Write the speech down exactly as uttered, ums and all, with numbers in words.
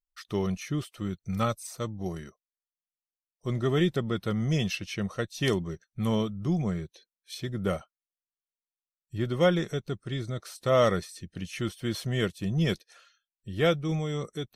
что он чувствует над собою. Он говорит об этом меньше, чем хотел бы, но думает всегда. Едва ли это признак старости, предчувствия смерти? Нет, я думаю, это